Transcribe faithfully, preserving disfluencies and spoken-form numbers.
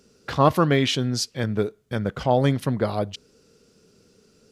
confirmations and the and the calling from God